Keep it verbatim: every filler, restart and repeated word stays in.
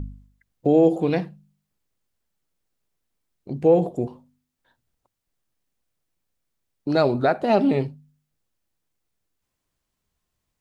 Porco, né? Um porco. Não, da terra mesmo.